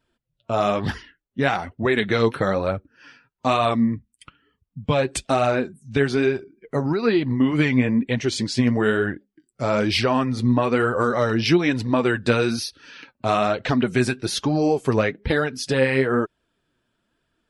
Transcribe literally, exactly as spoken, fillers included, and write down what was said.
Um, yeah, way to go, Carla. Um, but uh, there's a, a really moving and interesting scene where uh, Jean's mother or, or Julien's mother does uh, come to visit the school for like Parents' Day or